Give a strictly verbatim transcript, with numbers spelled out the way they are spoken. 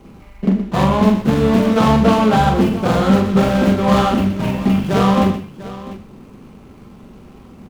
En tournant dans la rue Saint-Benoît,